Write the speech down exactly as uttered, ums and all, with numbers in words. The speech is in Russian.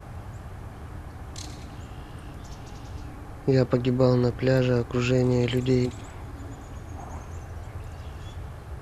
Я погибал на пляже, окружение людей.